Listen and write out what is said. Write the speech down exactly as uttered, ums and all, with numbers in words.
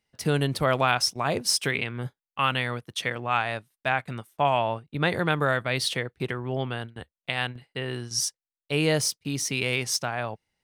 Tune into our last live stream on air with the chair live back in the fall, you might remember our vice chair, Peter Ruhlman, and his A S P C A style